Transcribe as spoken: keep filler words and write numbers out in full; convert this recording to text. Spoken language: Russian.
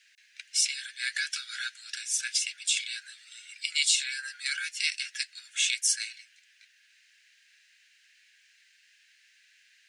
Сербия готова работать со всеми членами и нечленами ради этой общей цели.